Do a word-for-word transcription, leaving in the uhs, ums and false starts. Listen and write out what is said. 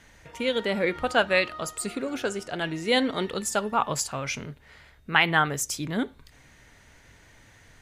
Charaktere der Harry-Potter-Welt aus psychologischer Sicht analysieren und uns darüber austauschen. Mein Name ist Tine.